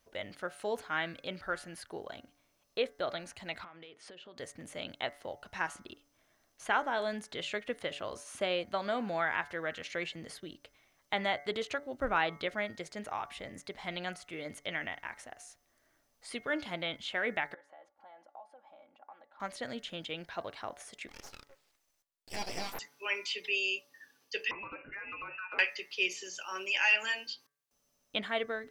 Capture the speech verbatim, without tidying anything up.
open for full-time in-person schooling, if buildings can accommodate social distancing at full capacity. South Island's district officials say they'll know more after registration this week, and that the district will provide different distance options depending on students' internet access. Superintendent Sherry Becker says plans also hinge on the constantly changing public health situation. It's going to be depending on active cases on the island. In Heidelberg,